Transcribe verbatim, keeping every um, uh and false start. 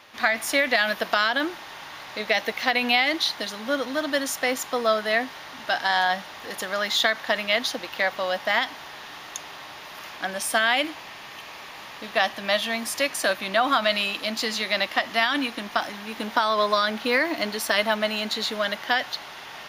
parts here down at the bottom. We've got the cutting edge. There's a little, little bit of space below there, but uh, it's a really sharp cutting edge, so be careful with that. On the side, we've got the measuring stick, so if you know how many inches you're going to cut down, you can, you can follow along here and decide how many inches you want to cut.